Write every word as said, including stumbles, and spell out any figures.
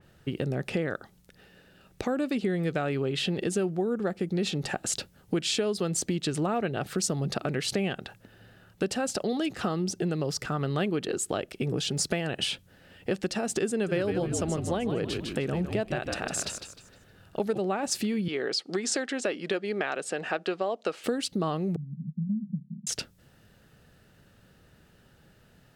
in their care. Part of a hearing evaluation is a word recognition test, which shows when speech is loud enough for someone to understand. The test only comes in the most common languages, like English and Spanish. If the test isn't available in someone's language, they don't get that test. Over the last few years, researchers at U W-Madison have developed the first Hmong